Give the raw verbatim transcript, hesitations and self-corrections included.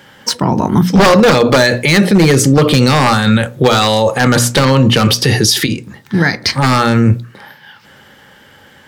sprawled on the floor. Well, no, but Anthony is looking on while Emma Stone jumps to his feet. Right. Um,